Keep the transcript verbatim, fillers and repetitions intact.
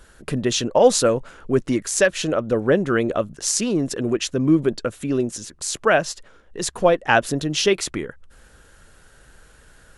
condition also, with the exception of the rendering of the scenes in which the movement of feelings is expressed, is quite absent in Shakespeare.